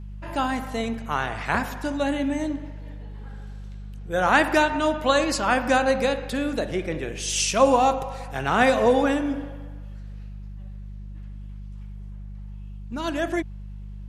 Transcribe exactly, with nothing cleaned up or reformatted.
That guy think I have to let him in? That I've got no place I've got to get to, that he can just show up and I owe him? Not every